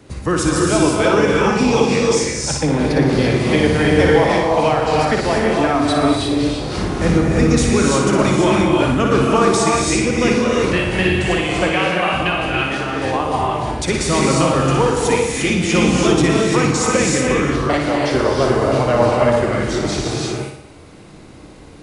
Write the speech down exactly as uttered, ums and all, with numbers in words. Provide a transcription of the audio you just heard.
versus fellow veteran Ernie Otis. I think I'm going to take the game. Take it very good. And the biggest winner on twenty-one, the number five seed David Langley. Takes on the number twelve seed game show legend Frank Spangenberg.